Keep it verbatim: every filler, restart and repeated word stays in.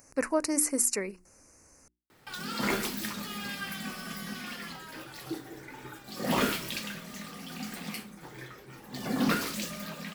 But what is history?